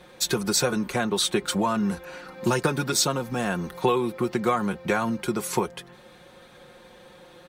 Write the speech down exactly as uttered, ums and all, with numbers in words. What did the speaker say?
of the seven candlesticks one, like unto the Son of Man, clothed with the garment down to the foot,